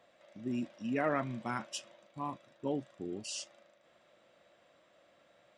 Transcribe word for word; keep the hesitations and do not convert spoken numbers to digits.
The Yarrambat Park Golf Course